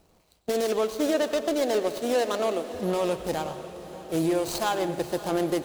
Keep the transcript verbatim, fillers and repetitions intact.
Ni en el bolsillo de Pepe ni en el bolsillo de Manolo. No lo esperaba. Ellos saben perfectamente